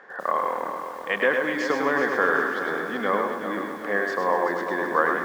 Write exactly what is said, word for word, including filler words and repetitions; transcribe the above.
Um, and definitely some learning curves. And, you know, we, parents don't always get it right.